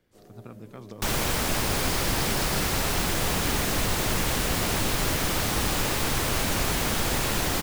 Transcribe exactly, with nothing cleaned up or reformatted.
Tak naprawdę każda osoba...